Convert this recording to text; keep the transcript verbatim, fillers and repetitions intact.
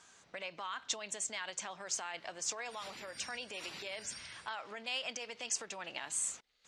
Renee Bach joins us now to tell her side of the story, along with her attorney, David Gibbs. Uh, Renee and David, thanks for joining us.